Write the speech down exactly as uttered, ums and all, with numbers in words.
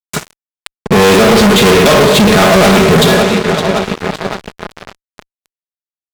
Zapraszam Cię do odcinka o Lagi Piotrze.